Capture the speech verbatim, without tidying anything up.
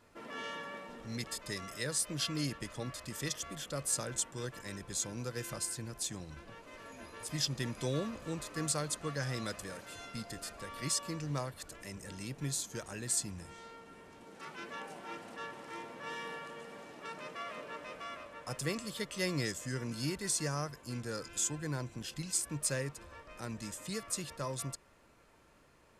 Mit dem ersten Schnee bekommt die Festspielstadt Salzburg eine besondere Faszination. Zwischen dem Dom und dem Salzburger Heimatwerk bietet der Christkindlmarkt ein Erlebnis für alle Sinne. Adventliche Klänge führen jedes Jahr in der sogenannten stillsten Zeit an die vierzigtausend